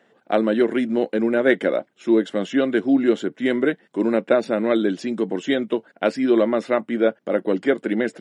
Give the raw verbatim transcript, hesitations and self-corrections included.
al mayor ritmo en una década. Su expansión de julio a septiembre, con una tasa anual del cinco por ciento, ha sido la más rápida para cualquier trimestre